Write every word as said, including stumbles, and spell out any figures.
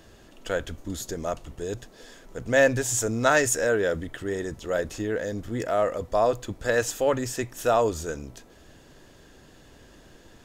try to boost him up a bit. But man, this is a nice area we created right here, and we are about to pass forty-six thousand.